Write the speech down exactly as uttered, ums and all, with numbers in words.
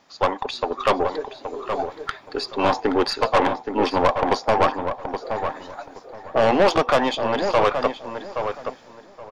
с вами курсовых работ. Курсовых работ. То есть у нас не будет нужного обоснования. Можно, конечно, нарисовать, конечно, нарисовать